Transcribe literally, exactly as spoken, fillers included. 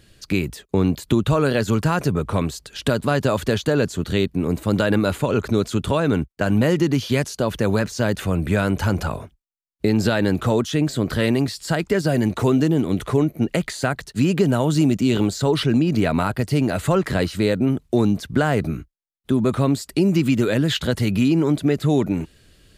geht und du tolle Resultate bekommst, statt weiter auf der Stelle zu treten und von deinem Erfolg nur zu träumen, dann melde dich jetzt auf der Website von Björn Tantau. In seinen Coachings und Trainings zeigt er seinen Kundinnen und Kunden exakt, wie genau sie mit ihrem Social-Media-Marketing erfolgreich werden und bleiben. Du bekommst individuelle Strategien und Methoden,